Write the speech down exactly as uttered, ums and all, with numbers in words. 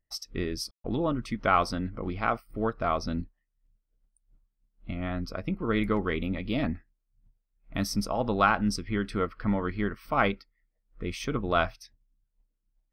is a little under two thousand, but we have four thousand. And I think we're ready to go raiding again. And since all the Latins appear to have come over here to fight, they should have left